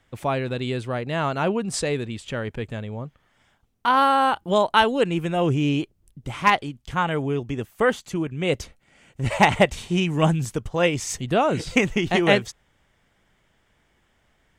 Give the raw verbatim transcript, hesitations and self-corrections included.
the fighter that he is right now. And I wouldn't say that he's cherry-picked anyone. Uh, well, I wouldn't, even though he ha- Conor will be the first to admit that he runs the place. He does. In the U F C. And,